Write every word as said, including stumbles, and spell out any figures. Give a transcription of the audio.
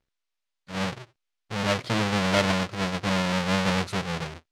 Belki yıldızlardan akıl edip onu izlemek zorundayım.